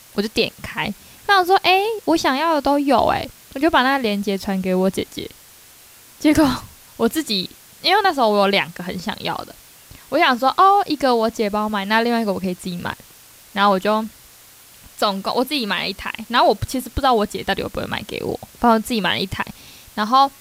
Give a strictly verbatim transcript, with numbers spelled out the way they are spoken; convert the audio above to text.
我就点开，我想说诶我想要的都有诶，我就把那个链接传给我姐姐。结果我自己因为那时候我有两个很想要的，我想说哦一个我姐帮我买，那另外一个我可以自己买，然后我就总共我自己买了一台，然后我其实不知道我姐到底会不会买给我，反正我自己买了一台，然后